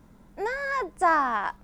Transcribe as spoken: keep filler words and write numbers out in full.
น่าจะ